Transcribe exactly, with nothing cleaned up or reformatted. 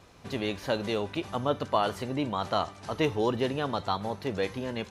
ਵੇਖ ਸਕਦੇ ਹੋ कि अमृतपाल सिंह की माता और होर जड़ियाँ मातावां उत्थे बैठियां ने